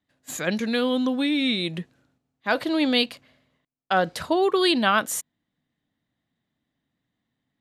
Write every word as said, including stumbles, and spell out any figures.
Fentanyl in the weed. How can we make a totally not